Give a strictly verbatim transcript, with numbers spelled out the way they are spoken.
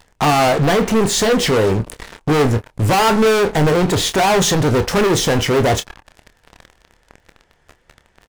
uh, nineteenth century with Wagner and then into Strauss into the twentieth century. That's